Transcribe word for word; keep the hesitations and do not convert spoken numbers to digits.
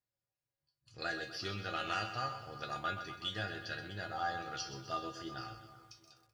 La elección de la nata o de la mantequilla determinará el resultado final.